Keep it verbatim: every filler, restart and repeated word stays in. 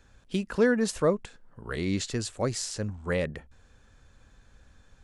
He cleared his throat, raised his voice, and read.